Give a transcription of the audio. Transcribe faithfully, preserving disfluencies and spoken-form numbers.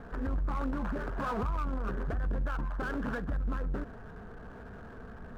You found you get so wrong. Better pick up, son, cause it just might be.